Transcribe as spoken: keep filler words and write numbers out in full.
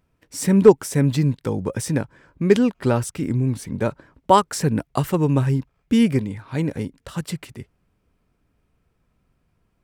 ꯁꯦꯝꯗꯣꯛ-ꯁꯦꯝꯖꯤꯟ ꯇꯧꯕ ꯑꯁꯤꯅ ꯃꯤꯗꯜ ꯀ꯭ꯂꯥꯁꯀꯤ ꯏꯃꯨꯡꯁꯤꯡꯗ ꯄꯥꯛ ꯁꯟꯅ ꯑꯐꯕ ꯃꯍꯩ ꯄꯤꯒꯅꯤ ꯍꯥꯏꯅ ꯑꯩ ꯊꯥꯖꯈꯤꯗꯦ꯫